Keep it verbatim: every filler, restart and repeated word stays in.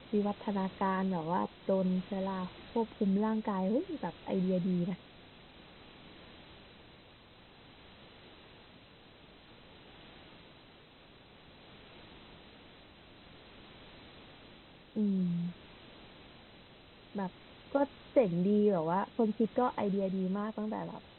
วิวัฒนาการแบบว่าโดนเชื้อราควบคุมร่างกายเฮ้ยแบบไอเดียดีนะอืมแบบก็เจ๋งดีแบบว่าคนคิดก็ไอเดียดีมากตั้งแต่แบบ